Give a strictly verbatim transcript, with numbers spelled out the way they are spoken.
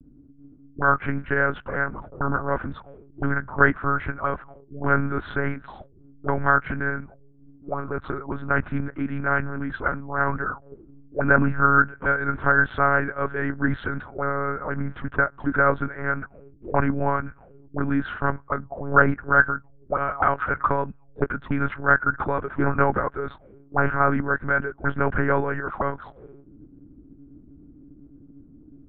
marching jazz band, Hermit Ruffins, doing a great version of When the Saints Go Marching In. One that's a, it was a nineteen eighty-nine release on Rounder. And then we heard uh, an entire side of a recent, uh, I mean, two thousand twenty-one release from a great record uh, outfit called Tipitina's Record Club. If you don't know about this, I highly recommend it. There's no payola here, folks.